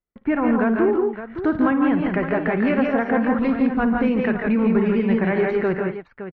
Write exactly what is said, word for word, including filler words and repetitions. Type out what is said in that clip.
В первом году, в тот момент, когда карьера сорокадвухлетней Фонтейн как прима-балерины королевского